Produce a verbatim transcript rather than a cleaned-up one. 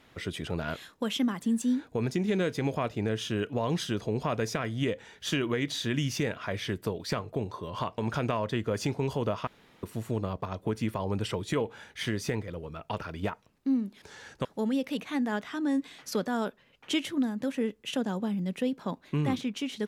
我是曲胜男，我是马晶晶。我们今天的节目话题呢是王室童话的下一页是维持立宪还是走向共和哈。我们看到这个新婚后的哈夫妇呢，把国际访问的首秀是献给了我们澳大利亚。嗯，我们也可以看到他们所到之处呢，都是受到万人的追捧，嗯、但是支持的